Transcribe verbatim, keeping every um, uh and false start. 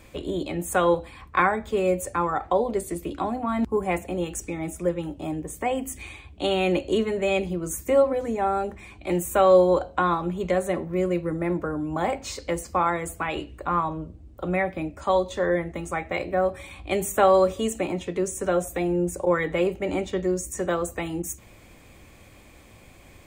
eat. And so our kids, our oldest is the only one who has any experience living in the States. And even then he was still really young. And so um, he doesn't really remember much as far as like um, American culture and things like that go. And so he's been introduced to those things, or they've been introduced to those things.